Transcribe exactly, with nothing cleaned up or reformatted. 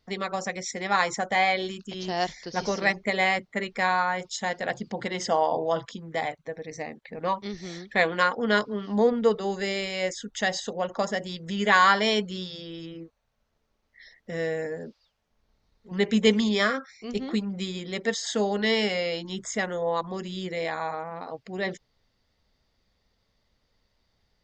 prima cosa che se ne va, i Eh, satelliti, certo, la sì, sì. corrente elettrica, eccetera, tipo che ne so, Walking Dead, per esempio, no? Mhm. Cioè una- una- un mondo dove è successo qualcosa di virale, di eh, un'epidemia e Mhm. quindi le persone iniziano a morire a- oppure